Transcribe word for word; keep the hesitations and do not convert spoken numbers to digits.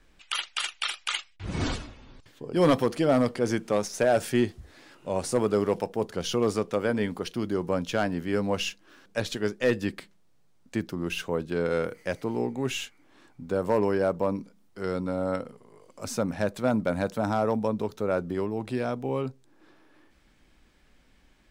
Jó napot kívánok, ez itt a Selfie, a Szabad Európa podcast sorozata. Vendégünk a stúdióban Csányi Vilmos. Ez csak az egyik titulus, hogy etológus, de valójában ön azt hiszem hetvenben, hetvenháromban doktorált biológiából,